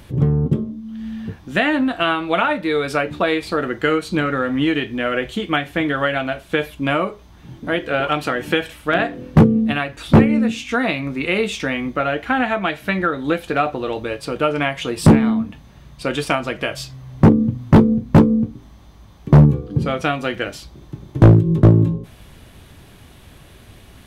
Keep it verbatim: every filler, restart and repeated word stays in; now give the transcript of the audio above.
Then um, what I do is I play sort of a ghost note or a muted note. I keep my finger right on that fifth note, right? Uh, I'm sorry, fifth fret, and I play the string, the A string, but I kind of have my finger lifted up a little bit so it doesn't actually sound. So it just sounds like this. So it sounds like this.